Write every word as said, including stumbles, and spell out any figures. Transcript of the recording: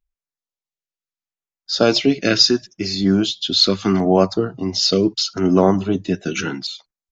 Citric acid is used to soften water in soaps and laundry detergents.